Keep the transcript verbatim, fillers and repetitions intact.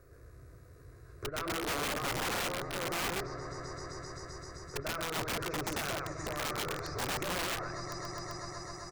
predominantly predominantly